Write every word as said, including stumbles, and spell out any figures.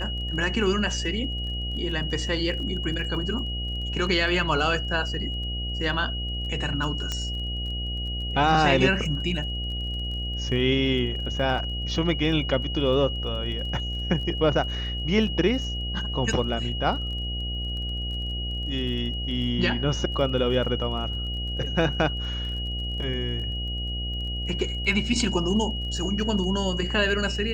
En verdad quiero ver una serie y la empecé ayer, vi el primer capítulo y creo que ya habíamos hablado de esta serie. Se llama Eternautas. Ah, es una serie argentina. Sí, o sea, yo me quedé en el capítulo dos todavía. O sea, vi el tres como por la mitad y, y no sé cuándo lo voy a retomar. eh... Es que es difícil cuando uno, según yo, cuando uno deja de ver una serie